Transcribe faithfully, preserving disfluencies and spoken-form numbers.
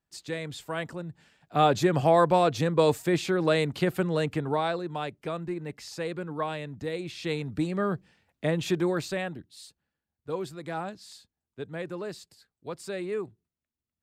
It's James Franklin, uh, Jim Harbaugh, Jimbo Fisher, Lane Kiffin, Lincoln Riley, Mike Gundy, Nick Saban, Ryan Day, Shane Beamer, and Shedeur Sanders. Those are the guys that made the list. What say you?